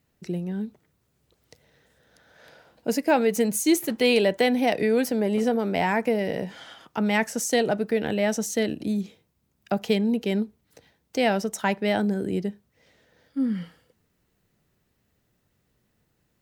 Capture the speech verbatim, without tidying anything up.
længere. Og så kommer vi til den sidste del af den her øvelse med ligesom at mærke, at mærke sig selv og begynde at lære sig selv i at kende igen. Det er også at trække vejret ned i det. Hmm.